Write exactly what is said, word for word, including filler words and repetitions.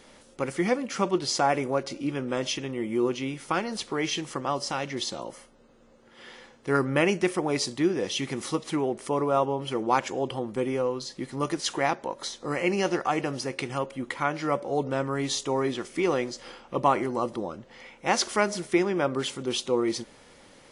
But if you're having trouble deciding what to even mention in your eulogy, find inspiration from outside yourself. There are many different ways to do this. You can flip through old photo albums or watch old home videos. You can look at scrapbooks or any other items that can help you conjure up old memories, stories, or feelings about your loved one. Ask friends and family members for their stories.